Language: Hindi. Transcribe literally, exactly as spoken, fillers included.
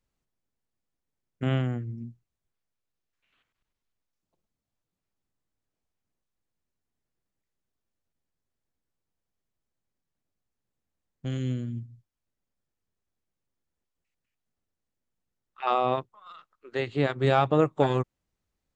हम्म। हम्म। आप देखिए, अभी आप अगर